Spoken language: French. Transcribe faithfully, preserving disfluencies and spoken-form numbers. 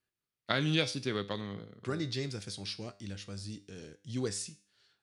À l'université, ouais, pardon. Bronny James a fait son choix. Il a choisi euh, U S C.